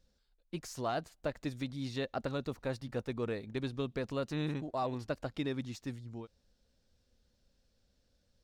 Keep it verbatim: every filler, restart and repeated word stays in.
x let, tak ty vidíš, že a takhle to v každé kategorii. Kdybys byl pět let u aut, tak taky nevidíš ty vývoj.